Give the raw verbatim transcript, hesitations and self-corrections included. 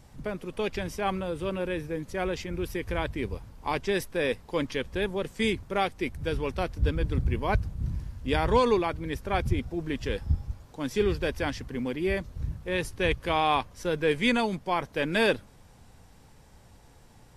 pentru tot ce înseamnă zonă rezidențială și industrie creativă. Aceste concepte vor fi practic dezvoltate de mediul privat, iar rolul administrației publice, Consiliul Județean și Primărie, este ca să devină un partener